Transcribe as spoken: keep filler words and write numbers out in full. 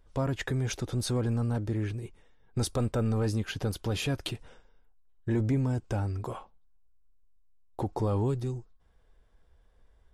парочками, что танцевали на набережной, на спонтанно возникшей танцплощадке, любимое танго. Кукловодил